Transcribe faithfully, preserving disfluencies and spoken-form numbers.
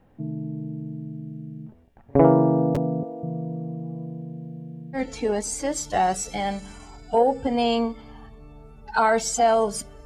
To assist us in opening ourselves